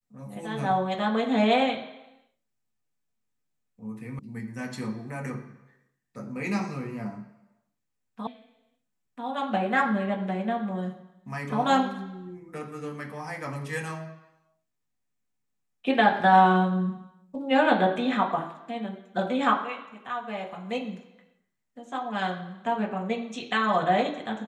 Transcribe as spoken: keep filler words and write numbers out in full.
Nó Người ta khôn thật. giàu người ta mới thế. Ồ, thế mà mình ra trường cũng đã được tận mấy năm rồi nhỉ. Sáu năm bảy năm rồi, gần bảy năm rồi. Mày Sáu có năm. đợt vừa rồi mày có hay gặp thằng Chuyên không? Cái đợt uh, không nhớ là đợt đi học à, hay là đợt đi học ấy thì tao về Quảng Ninh. Thế xong là tao về Quảng Ninh, chị tao ở đấy, chị tao thực